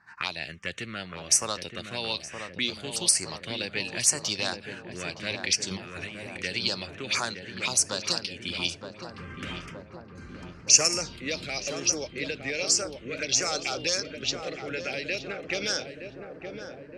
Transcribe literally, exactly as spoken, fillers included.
على أن تتم مواصلة التفاوض بخصوص مطالب الأساتذة وترك اجتماعات إدارية مفتوحا حسب تأكيده. إن شاء الله يقع الرجوع إلى الدراسة وإرجاع الأعداد باش نفرحوا ولاد عائلاتنا كمان.